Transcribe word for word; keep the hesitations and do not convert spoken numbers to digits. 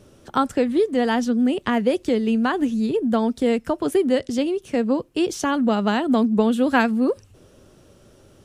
Entrevue de la journée avec les Madriers, donc euh, composée de Jérémy Creveau et Charles Boisvert. Donc, bonjour à vous.